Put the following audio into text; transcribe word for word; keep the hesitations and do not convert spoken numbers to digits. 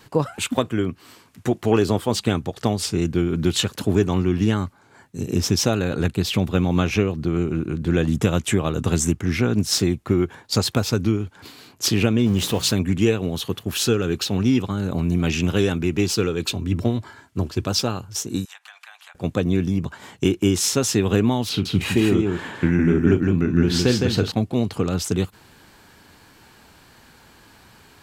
Quoi ? Je crois que le, pour, pour les enfants, ce qui est important, c'est de, de s'y retrouver dans le lien. Et, et c'est ça la, la question vraiment majeure de, de la littérature à l'adresse des plus jeunes, c'est que ça se passe à deux. C'est jamais une histoire singulière où on se retrouve seul avec son livre. Hein. On imaginerait un bébé seul avec son biberon. Donc c'est pas ça. C'est, il y a quelqu'un qui accompagne le livre. Et, et ça, c'est vraiment ce qui fait euh, le, le, le, le, le sel de cette rencontre-là. C'est-à-dire